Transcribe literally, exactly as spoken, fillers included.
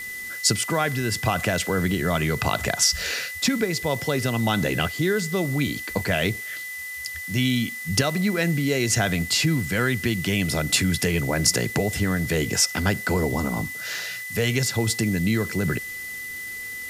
Subscribe to this podcast wherever you get your audio podcasts. Two baseball plays on a Monday. Now, here's the week, okay? The W N B A is having two very big games on Tuesday and Wednesday, both here in Vegas. I might go to one of them. Vegas hosting the New York Liberty.